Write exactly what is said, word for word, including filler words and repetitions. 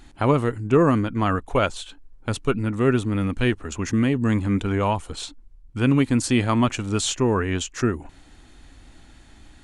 However, Durham, at my request, has put an advertisement in the papers which may bring him to the office. Then we can see how much of this story is true.